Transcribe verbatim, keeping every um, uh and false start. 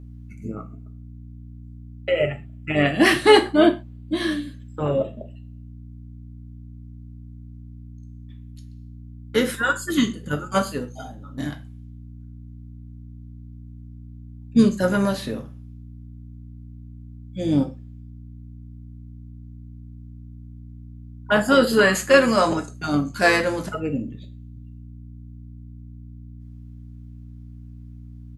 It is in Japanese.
ええ、ええ。そう。え、フランス人って食べますよね、ああいうのね。うん、食べますよ。うん。あ、そうそう、エスカルゴはもちろん、カエルも食べるんです。